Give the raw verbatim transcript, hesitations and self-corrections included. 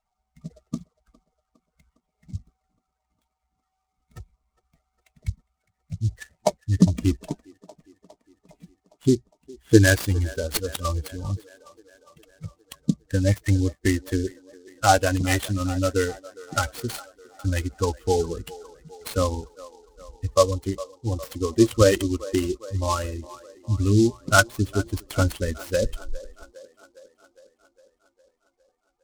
You can keep, keep finessing it as, as long as you want. The next thing would be to add animation on another axis to make it go forward. So if I want to want to go this way, it would be my blue axis, which is translate Z.